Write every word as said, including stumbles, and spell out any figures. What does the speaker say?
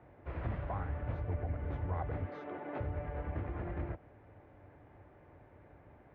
and finds the woman is robbing the store.